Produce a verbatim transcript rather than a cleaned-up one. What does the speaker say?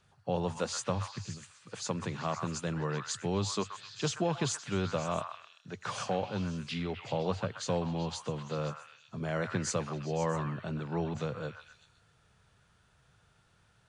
all of this stuff, because if, if something happens, then we're exposed. So just walk us through that, the cotton geopolitics almost of the American Civil War and, and the role that it